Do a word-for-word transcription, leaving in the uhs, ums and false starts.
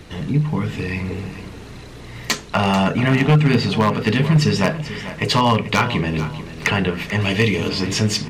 You poor thing. Uh, you know, you go through this as well, but the difference is that it's all documented, kind of, in my videos, and since